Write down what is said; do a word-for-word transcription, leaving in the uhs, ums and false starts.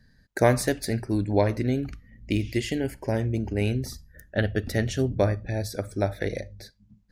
Concepts include widening, the addition of climbing lanes, and a potential bypass of Lafayette.